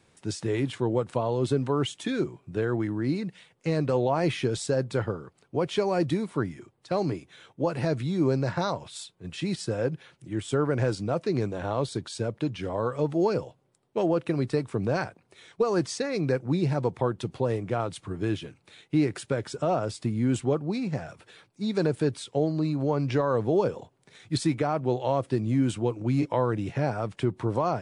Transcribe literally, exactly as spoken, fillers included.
The stage for what follows in verse two. There we read, "And Elisha said to her, 'What shall I do for you? Tell me, what have you in the house?' And she said, 'Your servant has nothing in the house except a jar of oil.'" Well, what can we take from that? Well, it's saying that we have a part to play in God's provision. He expects us to use what we have, even if it's only one jar of oil. You see, God will often use what we already have to provide.